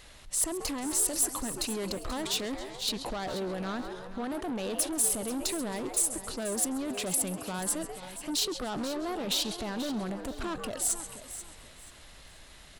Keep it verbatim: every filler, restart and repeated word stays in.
Sometimes subsequent to your departure, she quietly went on, one of the maids was setting to rights the clothes in your dressing closet, and she brought me a letter she found in one of the pockets.